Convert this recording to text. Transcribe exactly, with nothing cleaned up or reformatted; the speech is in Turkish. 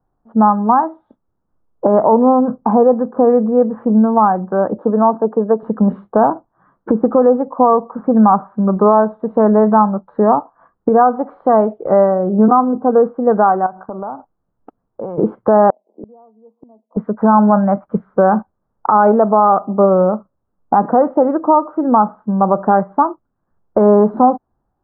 X-Men var. Ee, onun Hereditary diye bir filmi vardı. iki bin on sekizde çıkmıştı. Psikolojik korku filmi aslında. Doğaüstü şeyleri de anlatıyor. Birazcık şey e, Yunan mitolojisiyle de alakalı. E, işte biraz yaşın etkisi, travmanın etkisi, aile bağı, bağı. Yani kaliteli bir korku filmi aslında bakarsan. E, son